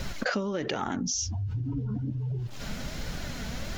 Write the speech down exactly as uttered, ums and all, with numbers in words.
Coledons.